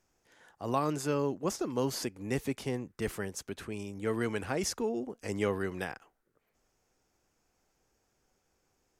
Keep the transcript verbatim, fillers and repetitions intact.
Alonzo, what's the most significant difference between your room in high school and your room now?